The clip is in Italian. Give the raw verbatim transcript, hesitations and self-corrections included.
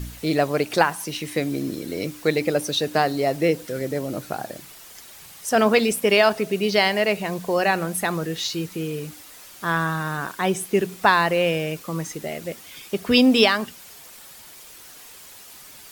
i lavori classici femminili, quelli che la società gli ha detto che devono fare. Sono quegli stereotipi di genere che ancora non siamo riusciti a, a estirpare come si deve. E quindi anche